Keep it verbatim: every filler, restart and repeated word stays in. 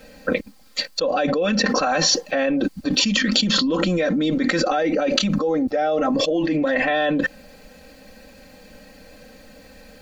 So I go into class and the teacher keeps looking at me because I, I keep going down. I'm holding my hand.